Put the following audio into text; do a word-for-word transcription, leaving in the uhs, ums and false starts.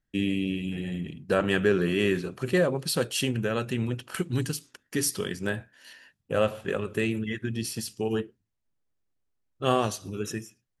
e da minha beleza, porque é uma pessoa tímida, ela tem muito, muitas questões, né? Ela, ela tem medo de se expor. Nossa, adolescência.